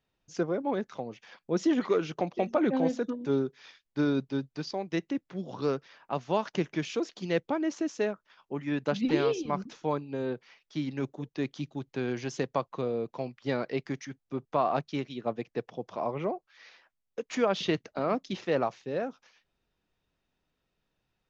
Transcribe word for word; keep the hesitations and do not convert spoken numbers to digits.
C'est vraiment étrange. Moi aussi, je ne comprends C'est pas le super concept étrange. de, de, de, de s'endetter pour euh, avoir quelque chose qui n'est pas nécessaire. Au lieu d'acheter un Oui, smartphone euh, qui ne coûte, qui coûte euh, je ne sais pas que- combien et que tu ne peux pas acquérir avec tes propres argent, tu achètes un qui fait l'affaire.